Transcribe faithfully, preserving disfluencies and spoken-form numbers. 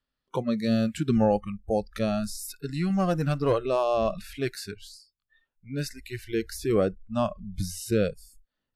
Welcome again to the Moroccan podcast. اليوم غادي نهضروا على الفليكسرز، الناس اللي كيفليكسيو عندنا بزاف.